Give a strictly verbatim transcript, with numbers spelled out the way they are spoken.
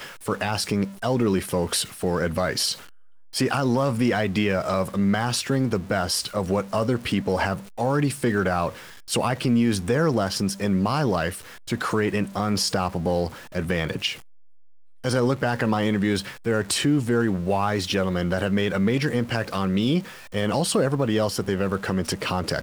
for asking elderly folks for advice. See, I love the idea of mastering the best of what other people have already figured out so I can use their lessons in my life to create an unstoppable advantage. As I look back on my interviews, there are two very wise gentlemen that have made a major impact on me and also everybody else that they've ever come into contact